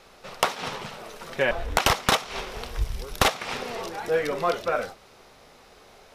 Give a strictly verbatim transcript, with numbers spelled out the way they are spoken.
Okay. There you go, much better.